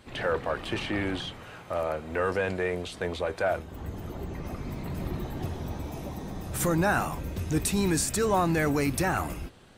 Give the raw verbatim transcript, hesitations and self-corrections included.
tear apart tissues, uh, nerve endings, things like that. For now, the team is still on their way down,